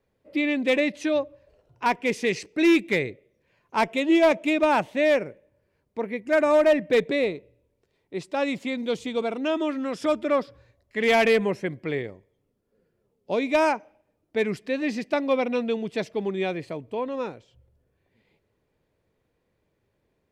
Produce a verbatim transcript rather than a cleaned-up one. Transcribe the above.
Tienen derecho a que se explique, a que diga qué va a hacer. Porque claro, ahora el P P está diciendo, si gobernamos nosotros, crearemos empleo. Oiga, pero ustedes están gobernando en muchas comunidades autónomas.